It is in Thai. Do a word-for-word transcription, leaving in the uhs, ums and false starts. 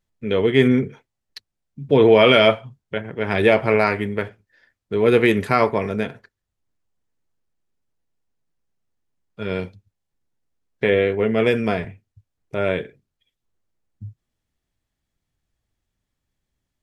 เดี๋ยวไปกินปวดหัวเลยเหรอไปไปหายาพารากินไปหรือว่าจะไปกินข้าวก่อนแล้วเนี่ยเออโอเคไว้มาเล่นใหม่ได้